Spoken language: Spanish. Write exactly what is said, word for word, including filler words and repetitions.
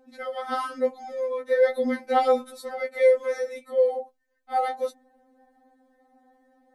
trabajando como te había comentado, tú sabes que me dedico a la cocina.